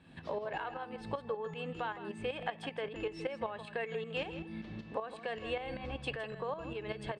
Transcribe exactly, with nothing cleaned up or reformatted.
और अब हम इसको दो तीन पानी से अच्छी तरीके से वॉश कर लेंगे। वॉश कर लिया है मैंने चिकन को, ये मैंने